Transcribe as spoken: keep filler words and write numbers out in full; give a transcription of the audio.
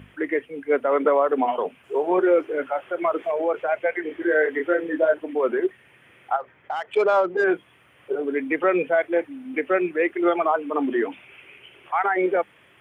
அப்ளிகேஷனுக்கு தகுந்தவாறு மாறும். ஒவ்வொரு கஸ்டமருக்கும் ஒவ்வொரு சேட்டலைட்டும் டிஃப்ரெண்ட் இதாக இருக்கும்போது ஆக்சுவலாக வந்து டிஃப்ரெண்ட் சேட்டலைட் டிஃப்ரெண்ட் வெஹிக்கிள் வேணும் லான்ச் பண்ண முடியும். ஆனால் இங்கே